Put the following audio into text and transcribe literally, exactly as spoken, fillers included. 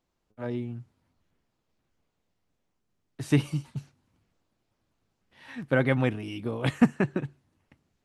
Ahí. Sí, pero que es muy rico.